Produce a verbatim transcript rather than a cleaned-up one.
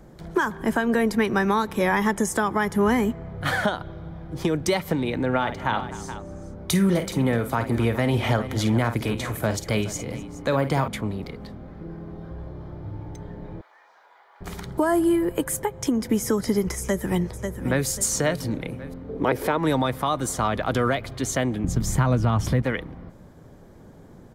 Well, if I'm going to make my mark here, I had to start right away. You're definitely in the right house. Do let me know if I can be of any help as you navigate your first days here, though I doubt you'll need it. Were you expecting to be sorted into Slytherin? Slytherin? Most certainly. My family on my father's side are direct descendants of Salazar Slytherin.